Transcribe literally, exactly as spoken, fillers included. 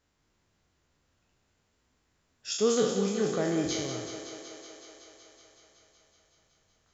что за хуйню колечила